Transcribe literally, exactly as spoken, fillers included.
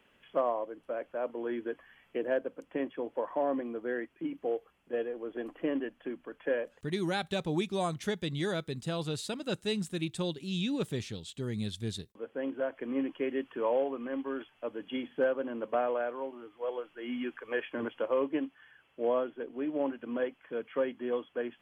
solve. In fact, I believe that it had the potential for harming the very people that it was intended to protect. Perdue wrapped up a week-long trip in Europe and tells us some of the things that he told E U officials during his visit. The things I communicated to all the members of the G seven and the bilaterals, as well as the E U Commissioner, Mister Hogan, was that we wanted to make uh, trade deals based